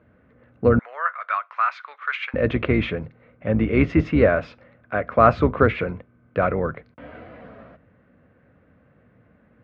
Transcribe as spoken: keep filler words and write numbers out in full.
Learn more about Classical Christian Education and the A C C S at classical christian dot org.